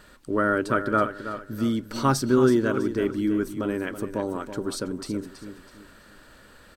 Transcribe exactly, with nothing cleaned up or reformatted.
where I talked about the possibility that it would debut with Monday Night Football on October seventeenth.